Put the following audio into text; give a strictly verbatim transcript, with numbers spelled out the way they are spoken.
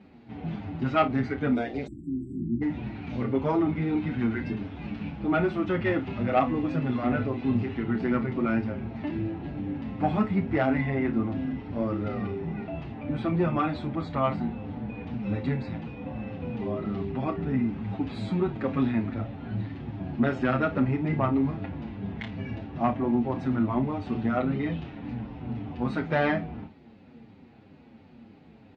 जैसा आप देख सकते हैं मैगी और बकौल उनकी उनकी फेवरेट जगह। तो मैंने सोचा कि अगर आप लोगों से मिलवाना है तो उनको उनकी फेवरेट जगह पे बुलाया जाए। बहुत ही प्यारे हैं ये दोनों और जो समझे हमारे सुपरस्टार्स हैं, लेजेंड्स हैं और बहुत ही खूबसूरत कपल है इनका। मैं ज़्यादा तमहीद नहीं बांधूंगा, आप लोगों को उनसे मिलवाऊंगा, सो तैयार रहिए। हो सकता है